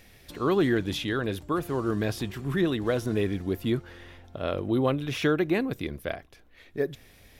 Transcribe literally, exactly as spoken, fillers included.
earlier this year, and his birth order message really resonated with you. Uh, we wanted to share it again with you, in fact. Yeah.